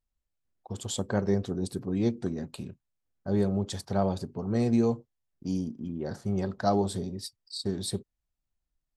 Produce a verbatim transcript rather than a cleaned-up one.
costó sacar dentro de este proyecto, ya que había muchas trabas de por medio y, y al fin y al cabo se, se, se